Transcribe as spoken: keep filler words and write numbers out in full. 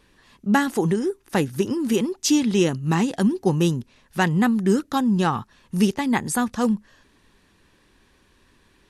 Ba phụ nữ phải vĩnh viễn chia lìa mái ấm của mình và năm đứa con nhỏ vì tai nạn giao thông.